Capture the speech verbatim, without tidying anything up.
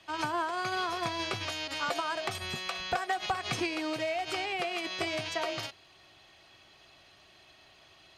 আমার প্রাণ পাখি উড়ে যেতে চাই।